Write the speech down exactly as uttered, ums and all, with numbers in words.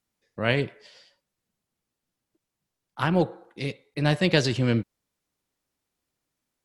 right? I'm okay, and I think as a human